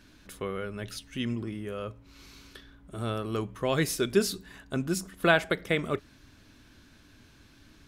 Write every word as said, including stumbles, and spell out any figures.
for an extremely uh, uh, low price. So this and this flashback came out